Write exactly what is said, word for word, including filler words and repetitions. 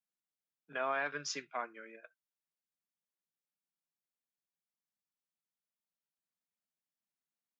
No, I haven't seen Ponyo yet.